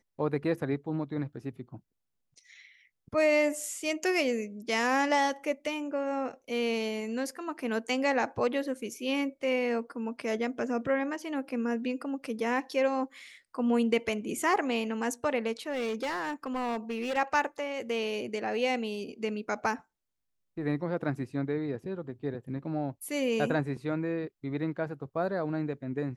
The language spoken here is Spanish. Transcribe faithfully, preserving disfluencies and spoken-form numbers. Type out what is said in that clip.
¿O te quieres salir por un motivo en específico? Pues siento que ya la edad que tengo, eh, no es como que no tenga el apoyo suficiente o como que hayan pasado problemas, sino que más bien como que ya quiero como independizarme, nomás por el hecho de ya como vivir aparte de, de la vida de mi, de mi papá. Si tener como esa transición de vida, ¿sí es lo que quieres? Tener como la Sí, transición de vivir en casa de tus padres a una independencia.